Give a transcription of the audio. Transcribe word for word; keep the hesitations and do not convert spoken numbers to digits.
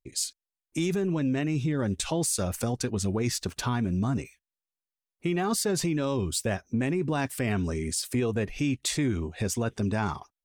even when many here in Tulsa felt it was a waste of time and money. He now says he knows that many Black families feel that he, too, has let them down,